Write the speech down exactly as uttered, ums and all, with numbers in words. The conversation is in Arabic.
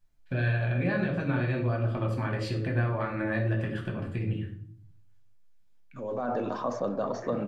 فيعني أخدنا على جنب وقالنا خلاص معلش وكده، وعنا نعيد لك الاختبار تاني يعني. هو بعد اللي حصل ده اصلا